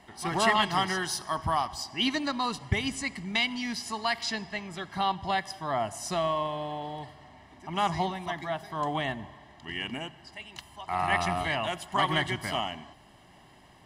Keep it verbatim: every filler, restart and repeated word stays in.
So We're achievement hunters. hunters are props. Even the most basic menu selection things are complex for us. So I'm not holding my breath thing. for a win. We getting it? Uh, connection failed. That's probably a good sign.